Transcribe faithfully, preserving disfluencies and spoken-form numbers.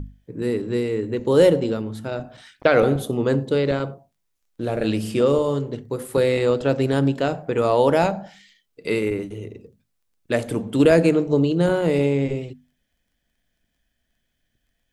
de, de, de poder, digamos. O sea, claro, en su momento era la religión, después fue otras dinámicas, pero ahora eh, la estructura que nos domina es